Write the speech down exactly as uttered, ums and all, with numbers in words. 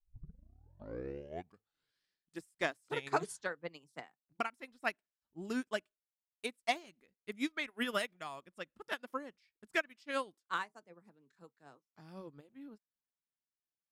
Disgusting. Put a coaster beneath it. But I'm saying just like loot, like it's egg. If you've made real eggnog, it's like put that in the fridge. It's got to be chilled. I thought they were having cocoa. Oh, maybe it was.